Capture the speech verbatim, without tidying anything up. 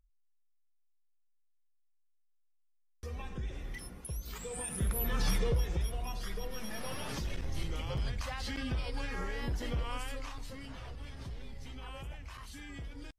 She